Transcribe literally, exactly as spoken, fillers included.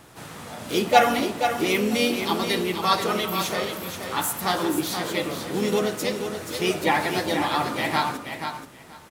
এই কারণে এমনি আমাদের নির্বাচনের বিষয়ে আস্থা এবং বিশ্বাসের গুণ ধরেছে, সেই জায়গাটা যেন আর দেখা